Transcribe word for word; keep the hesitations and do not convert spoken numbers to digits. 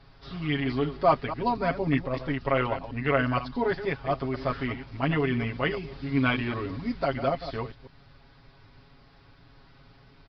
И результаты. Главное помнить простые правила. Играем от скорости, от высоты. Маневренные бои игнорируем. И тогда все.